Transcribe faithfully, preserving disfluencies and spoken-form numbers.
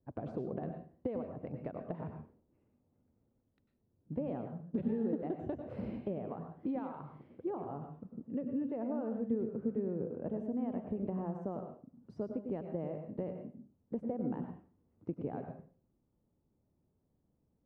personen. Det är vad jag tänker om det här. Väl brutet, Eva. Ja, ja. Nu, nu när jag hör hur du, hur du resonerar kring det här så, så tycker jag att det, det, det stämmer, tycker jag.